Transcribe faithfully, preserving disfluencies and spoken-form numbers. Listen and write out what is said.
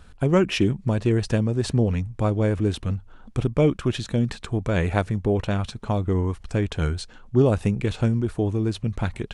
I wrote you, my dearest Emma, this morning, by way of Lisbon, but a boat which is going to Torbay, having brought out a cargo of potatoes, will, I think, get home before the Lisbon packet.